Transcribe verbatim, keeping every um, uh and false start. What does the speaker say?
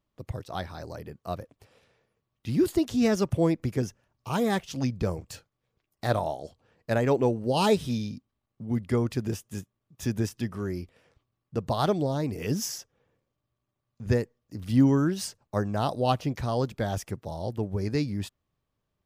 the parts I highlighted of it. Do you think he has a point? Because I actually don't at all. And I don't know why he would go to this to this degree. The bottom line is that viewers are not watching college basketball the way they used to.